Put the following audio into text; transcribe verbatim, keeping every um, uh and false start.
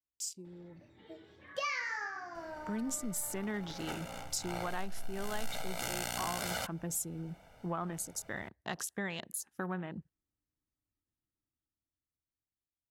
to bring some synergy to what I feel like is an all-encompassing wellness experience, experience for women.